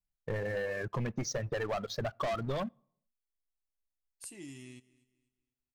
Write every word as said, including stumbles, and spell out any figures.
Eh, come ti senti a riguardo? Sei d'accordo? Sì,